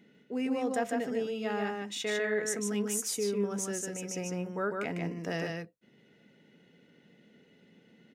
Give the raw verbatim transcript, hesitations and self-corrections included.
We, we will definitely uh, share some links to Melissa's amazing work and the